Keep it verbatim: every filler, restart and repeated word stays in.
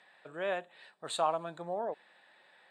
read were Sodom and Gomorrah.